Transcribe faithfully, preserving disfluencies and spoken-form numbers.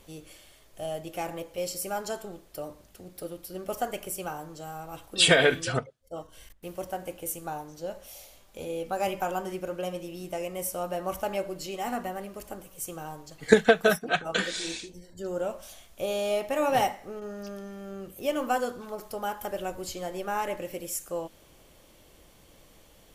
di, eh, di carne e pesce, si mangia tutto, tutto, tutto. L'importante è che si mangia, alcuni mi mi hanno Certo. detto l'importante è che si mangia. E magari parlando di problemi di vita, che ne so, vabbè, morta mia cugina, eh vabbè, ma l'importante è che si mangia, così proprio, ti, ti- ti giuro. E, però vabbè, mm, io non vado molto matta per la cucina di mare, preferisco